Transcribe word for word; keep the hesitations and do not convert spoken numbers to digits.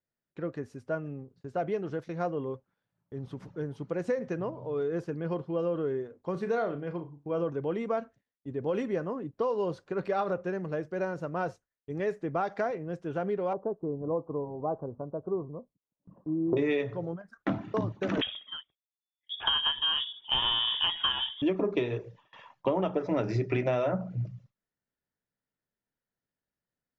Creo que se están, se está viendo reflejado lo, en su, en su presente, ¿no? O es el mejor jugador, eh, considerado el mejor jugador de Bolívar y de Bolivia, ¿no? Y todos creo que ahora tenemos la esperanza más en este Vaca, en este Ramiro Vaca, que en el otro Vaca de Santa Cruz, ¿no? Y eh, como mencioné, todo el tema. Yo creo que con una persona disciplinada,